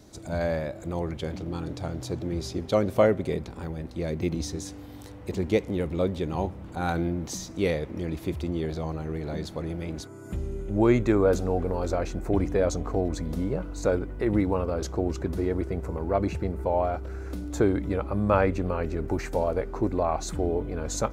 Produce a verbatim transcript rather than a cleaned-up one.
Uh, an older gentleman in town said to me, "So you've joined the fire brigade?" I went, "Yeah, I did." He says, "It'll get in your blood, you know." And yeah, nearly fifteen years on, I realised what he means. We do as an organisation forty thousand calls a year, so that every one of those calls could be everything from a rubbish bin fire to, you know, a major, major bushfire that could last for, you know, some,